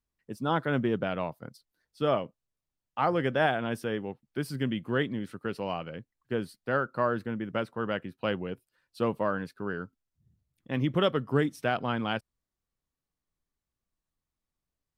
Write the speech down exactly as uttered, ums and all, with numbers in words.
It's not going to be a bad offense. So I look at that and I say, well, this is going to be great news for Chris Olave because Derek Carr is going to be the best quarterback he's played with so far in his career. And he put up a great stat line last